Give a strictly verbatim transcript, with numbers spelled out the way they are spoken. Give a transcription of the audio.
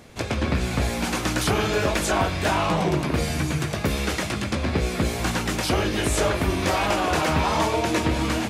Turn it upside down. Turn yourself around.